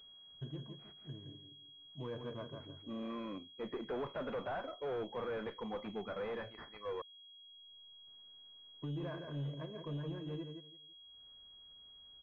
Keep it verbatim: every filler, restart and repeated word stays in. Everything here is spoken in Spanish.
el tiempo, eh, voy a hacer natación. Mm, ¿te, te gusta trotar o correr como tipo carreras y ese tipo de cosas? Pues mira, eh, año con año ya